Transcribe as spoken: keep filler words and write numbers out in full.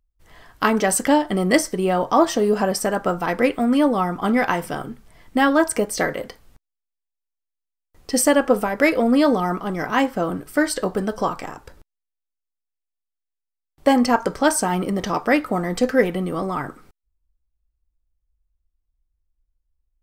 I'm Jessica, and in this video, I'll show you how to set up a vibrate-only alarm on your iPhone. Now let's get started. To set up a vibrate-only alarm on your iPhone, first open the Clock app. Then tap the plus sign in the top right corner to create a new alarm.